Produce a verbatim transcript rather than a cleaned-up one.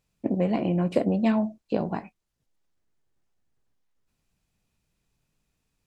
với lại nói chuyện với nhau kiểu vậy.